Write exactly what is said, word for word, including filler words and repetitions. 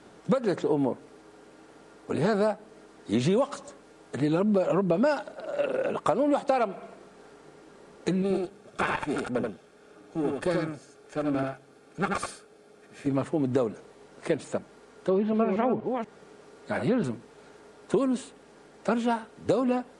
بدلت الأمور، ولهذا يجي وقت اللي ربما القانون يحترم. اللي وقع فيه قبل هو كان ثم نقص في مفهوم الدولة، كان ثم تو يلزم نرجعوه، يعني يلزم تونس ترجع دولة